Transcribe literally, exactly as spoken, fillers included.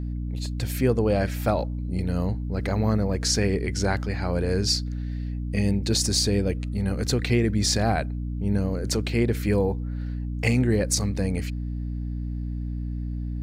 to feel the way I felt, you know, like I want to like say exactly how it is, and just to say like, you know, it's okay to be sad, you know, it's okay to feel angry at something if